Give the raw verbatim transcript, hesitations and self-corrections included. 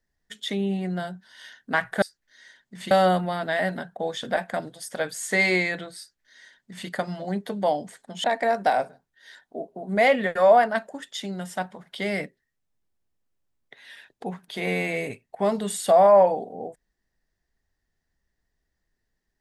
cortina, na cama, né, na coxa da cama, dos travesseiros, e fica muito bom, fica um cheiro agradável. O, o melhor é na cortina, sabe por quê? Porque quando o sol